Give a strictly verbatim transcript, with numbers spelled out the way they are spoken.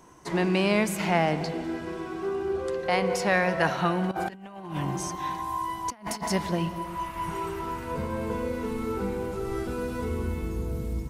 Mimir's Head. Enter the home of the Norns, tentatively.